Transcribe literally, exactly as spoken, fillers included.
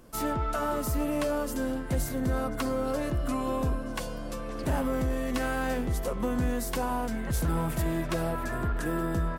А серьезно, если накроет грусть, я поменяюсь с тобой местами, снова в тебя влюблюсь.